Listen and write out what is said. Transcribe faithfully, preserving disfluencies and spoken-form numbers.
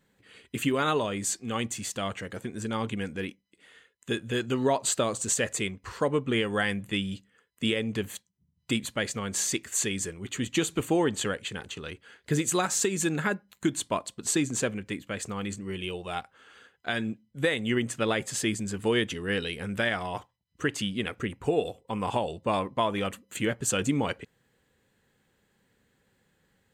If you analyse nineties Star Trek, I think there's an argument that it, the, the the rot starts to set in probably around the the end of Deep Space Nine's sixth season, which was just before Insurrection, actually, because its last season had good spots, but season seven of Deep Space Nine isn't really all that. And then you're into the later seasons of Voyager, really, and they are pretty, you know, pretty poor on the whole, bar, bar the odd few episodes, in my opinion.